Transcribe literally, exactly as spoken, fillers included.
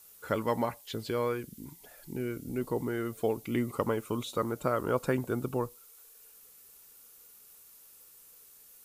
själva matchen. Så jag, nu, nu kommer ju folk lyncha mig fullständigt här. Men jag tänkte inte på det.